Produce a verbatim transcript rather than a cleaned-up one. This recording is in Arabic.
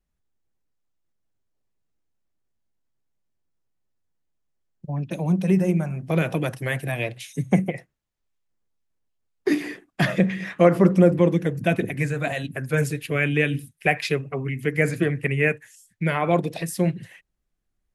وانت وانت ليه دايما طالع طبقه اجتماعيه كده يا غالي؟ هو الفورتنايت برضو كانت بتاعت الاجهزه بقى الادفانسد شويه، اللي هي الفلاج شيب او الجهاز فيه امكانيات، مع برضو تحسهم